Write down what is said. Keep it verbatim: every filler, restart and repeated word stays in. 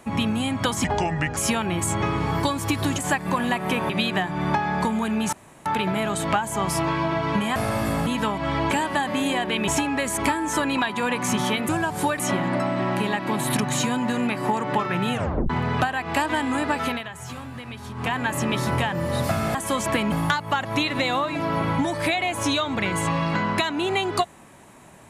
sentimientos y convicciones constituye esa con la que mi vida, como en mis primeros pasos, me ha ido cada día de mí sin descanso ni mayor exigencia, la fuerza que la construcción de un mejor porvenir para cada nueva generación de mexicanas y mexicanos. A sostener a partir de hoy, mujeres y hombres caminen con